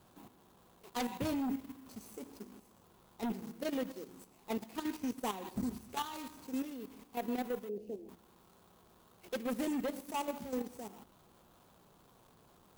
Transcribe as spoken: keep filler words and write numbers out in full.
I've been to cities and villages and countrysides whose skies to me have never been seen. It was in this solitary cell